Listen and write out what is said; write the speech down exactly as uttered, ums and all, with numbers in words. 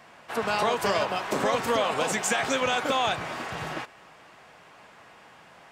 From Pro throw. Pro throw. That's exactly what I thought.